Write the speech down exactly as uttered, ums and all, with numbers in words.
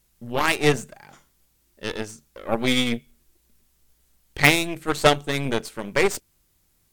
why is that? Is, are we paying for something that's from baseball?